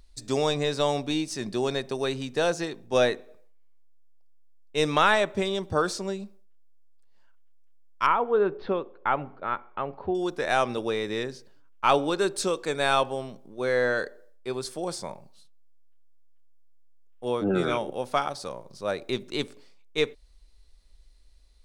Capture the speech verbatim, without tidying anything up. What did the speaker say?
doing his own beats and doing it the way he does it. But in my opinion, personally, I would have took, I'm I, I'm cool with the album the way it is. I would have took an album where it was four songs. Or, mm. you know, or five songs. Like if if if